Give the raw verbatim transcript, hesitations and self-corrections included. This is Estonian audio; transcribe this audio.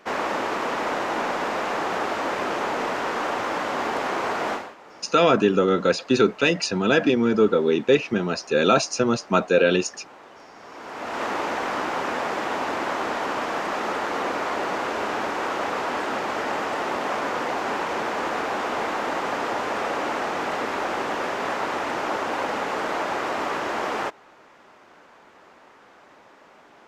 Tavadildoga kas pisut väiksema läbimõõduga või pehmemast ja elastsemast materjalist.